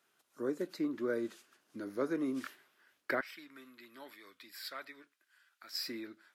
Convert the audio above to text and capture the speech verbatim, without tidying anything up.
Roeddet ti'n dweud na fyddwn ni'n gallu mynd i nofio dydd Sadwrn a Sul